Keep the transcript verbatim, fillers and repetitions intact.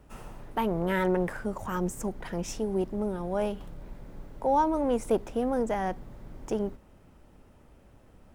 แต่งงานมันคือความสุขทั้งชีวิตมึงอะเว้ยกูว่ามึงมีสิทธิ์ที่มึงจะจริง